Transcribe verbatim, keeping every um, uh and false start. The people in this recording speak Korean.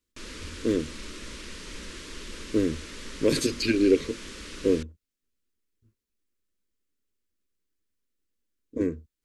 응, 응. 맞아, 들리라고. 응, 응.